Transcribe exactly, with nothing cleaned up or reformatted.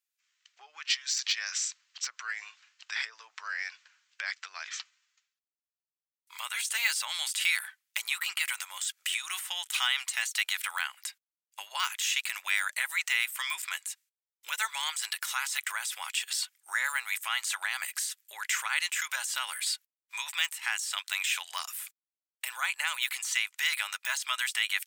What would you suggest to bring the Halo brand back to life? Mother's Day is almost here, and you can get her the most beautiful, time-tested gift around. A watch she can wear every day for movement. Whether mom's into classic dress watches, rare and refined ceramics, or tried-and-true bestsellers, Movement has something she'll love. And right now you can save big on the best Mother's Day gift